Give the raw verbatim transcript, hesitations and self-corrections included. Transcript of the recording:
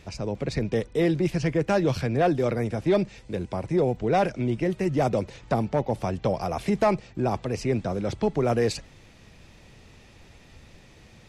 Ha estado presente el vicesecretario general de Organización del Partido Popular, Miguel Tellado. Tampoco faltó a la cita la presidenta de los populares,